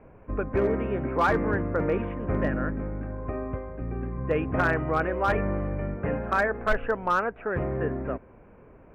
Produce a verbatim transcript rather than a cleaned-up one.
Capability and Driver Information Center, daytime running lights, and tire pressure monitoring system.